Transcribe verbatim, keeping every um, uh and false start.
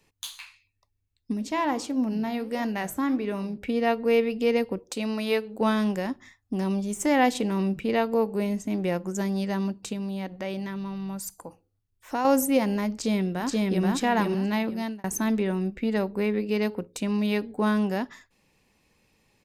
Mukyala ki Munnayuganda asambira omupiira gw'ebigere ku ttiimu y'eggwanga nga mu kiseera kino omupiira gwe ogw'ensimbi aguzannyira mu ttiimu ya Dynamo Moscow? Fauzia Najjemba ye mukyala Munnayuganda asambira omupiira ogw'ebigere ku ttiimu y'eggwanga